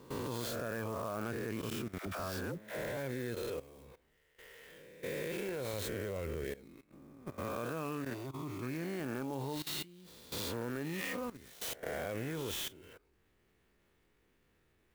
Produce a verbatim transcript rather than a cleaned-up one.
nemohou žít, to není člověk.